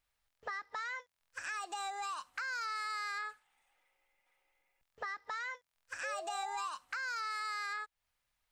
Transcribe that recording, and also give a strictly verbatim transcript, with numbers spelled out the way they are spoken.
Papa, ada W A. Papa, ada W A.